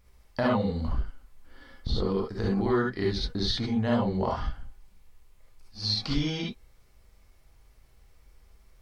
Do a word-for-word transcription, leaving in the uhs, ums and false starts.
elm. So the word is zginelwa. Zgi